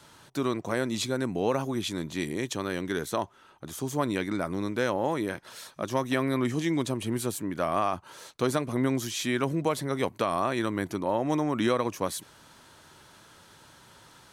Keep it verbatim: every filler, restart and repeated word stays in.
들은 과연 이 시간에 뭘 하고 계시는지 전화 연결해서 아주 소소한 이야기를 나누는데요. 예, 중학교 이 학년으로 효진군 참 재밌었습니다. 더 이상 박명수 씨를 홍보할 생각이 없다. 이런 멘트 너무너무 리얼하고 좋았습니다.